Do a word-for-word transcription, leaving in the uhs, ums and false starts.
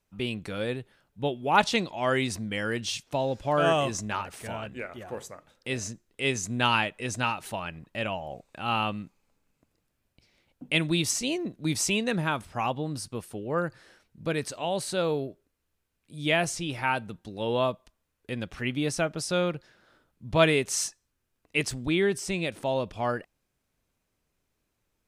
being good, but watching Ari's marriage fall apart oh, is not fun. Yeah, yeah, of course not. Is is not is not fun at all. Um, and we've seen we've seen them have problems before, but it's also, yes, he had the blow up in the previous episode, but it's it's weird seeing it fall apart.